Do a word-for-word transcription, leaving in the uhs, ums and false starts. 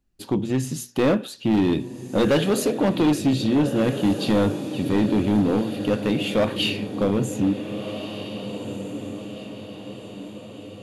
descobri esses tempos que... Na verdade, você contou esses dias, né? Que, tinha, que veio do Rio Novo. Fiquei até em choque. Como assim?